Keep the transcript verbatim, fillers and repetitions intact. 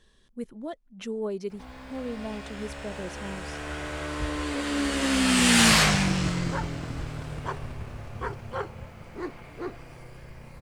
With what joy did he hurry now to his brother's house.